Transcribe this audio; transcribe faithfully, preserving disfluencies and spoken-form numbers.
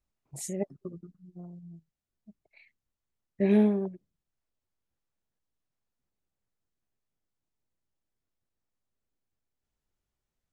すごい。うん。